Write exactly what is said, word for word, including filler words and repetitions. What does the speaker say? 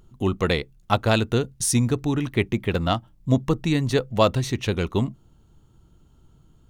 ഉൾപ്പെടെ അക്കാലത്ത് സിംഗപ്പൂരിൽ കെട്ടിക്കിടന്ന മുപ്പത്തിയഞ്ച് വധശിക്ഷകൾക്കും